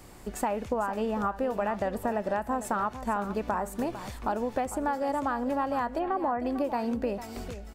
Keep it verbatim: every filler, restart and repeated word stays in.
एक साइड को आ गए यहाँ पे। वो बड़ा डर सा लग रहा था, सांप था उनके पास में और वो पैसे वगैरह मांगने वाले आते हैं ना मॉर्निंग के टाइम पे,